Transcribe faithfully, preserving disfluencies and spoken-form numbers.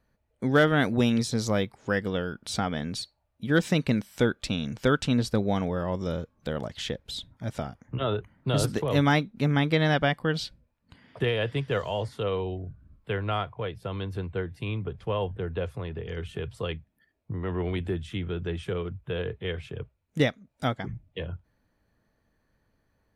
Revenant Wings is like regular summons. You're thinking thirteen. thirteen is the one where all the they're like ships. I thought. No, no. That's the, am I am I getting that backwards? They, I think they're also they're not quite summons in thirteen, but twelve they're definitely the airships. Like remember when we did Shiva, they showed the airship. Yeah. Okay. Yeah.